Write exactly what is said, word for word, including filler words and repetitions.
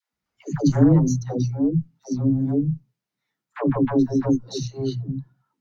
If a jury is statutory, presumably, for purposes of association,